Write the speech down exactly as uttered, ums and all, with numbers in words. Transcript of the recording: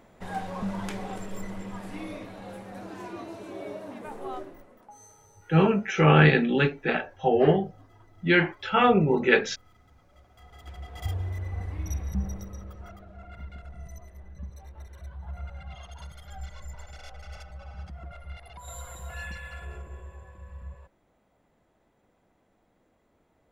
Don't try and lick that pole. Your tongue will get stuck.